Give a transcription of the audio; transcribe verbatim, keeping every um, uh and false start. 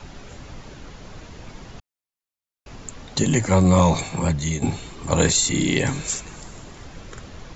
телеканал один россия.